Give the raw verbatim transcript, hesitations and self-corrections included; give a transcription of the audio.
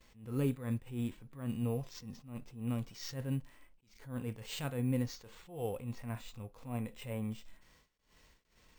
the Labour M P for Brent North since nineteen ninety-seven. He's currently the Shadow Minister for International Climate Change.